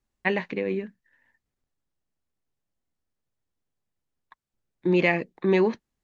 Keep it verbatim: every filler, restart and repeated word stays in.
las creo yo. Mira, me gusta.